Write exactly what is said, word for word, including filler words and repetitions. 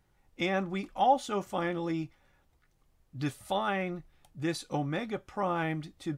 And we also finally define this omega primed to